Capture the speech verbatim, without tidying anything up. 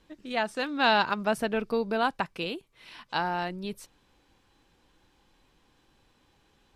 Já jsem ambasadorkou byla taky, uh, nic